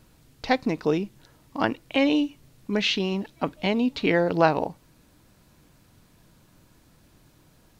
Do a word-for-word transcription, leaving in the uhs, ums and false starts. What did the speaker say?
technically on any machine of any tier level.